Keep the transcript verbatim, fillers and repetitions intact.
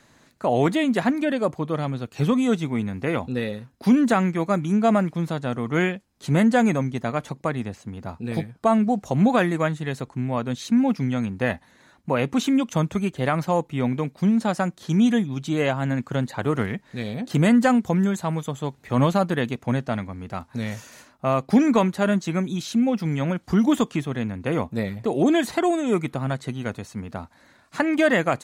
그러니까 어제 이제 한겨레가 보도를 하면서 계속 이어지고 있는데요. 네. 군 장교가 민감한 군사 자료를 김앤장에 넘기다가 적발이 됐습니다. 네. 국방부 법무관리관실에서 근무하던 신모 중령인데 뭐 에프 십육 전투기 개량 사업 비용 등 군사상 기밀을 유지해야 하는 그런 자료를 네. 김앤장 법률사무소 소속 변호사들에게 보냈다는 겁니다. 네. 어, 군 검찰은 지금 이 신모 중령을 불구속 기소를 했는데요. 네. 또 오늘 새로운 의혹이 또 하나 제기가 됐습니다. 한겨레가